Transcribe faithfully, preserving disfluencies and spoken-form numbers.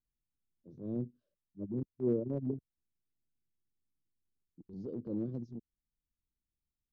فاهم؟ فبرضه أنا بالظبط كان واحد اسمه